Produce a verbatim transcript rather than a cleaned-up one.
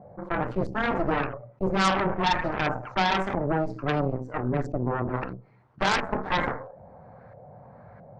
from a few slides ago, he's now impacting us class and race gradients of risk and morbidity. That's the puzzle.